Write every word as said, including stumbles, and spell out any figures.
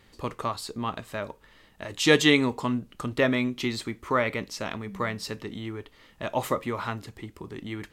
podcasts might have felt uh, judging or con- condemning. Jesus, we pray against that, and we pray instead that you would uh, offer up your hand to people, that you would